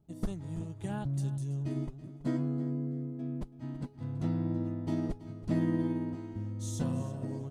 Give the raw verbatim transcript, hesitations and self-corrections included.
Anything you got to do. So